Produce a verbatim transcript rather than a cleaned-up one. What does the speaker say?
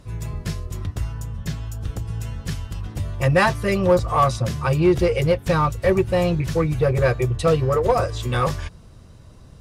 And that thing was awesome. I used it and it found everything before you dug it up. It would tell you what it was, you know.